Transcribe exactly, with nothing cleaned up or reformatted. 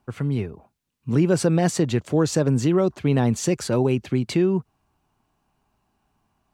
or from you. Leave us a message at four seven zero, three nine six, zero eight three two